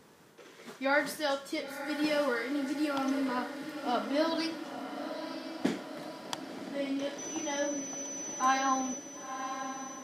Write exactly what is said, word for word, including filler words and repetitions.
yard sale tips video or any video I'm in my uh, building, then you know I own